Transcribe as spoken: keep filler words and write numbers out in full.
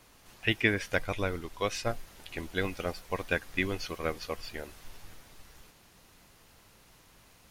Hay que destacar la glucosa, que emplea un transporte activo en su reabsorción.